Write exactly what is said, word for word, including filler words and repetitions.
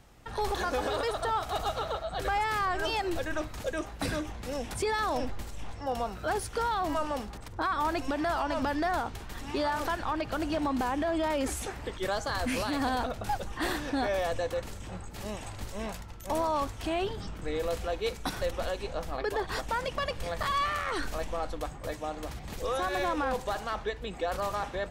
Aku kena pengemis, Cok. Bayangin. Aduh, aduh, aduh, aduh. Silau. Mom, let's go. Mom. Ah, onik bandel, onik bandel. Hilangkan onik-onik yang membandel, guys. Kira salah. Eh, ada ada. Oke. Reload lagi, tembak lagi. Oh, bentar, panik, panik. Ah. Like banget coba, like banget coba. Sama-sama. Obat nabet minggar ora kabeh.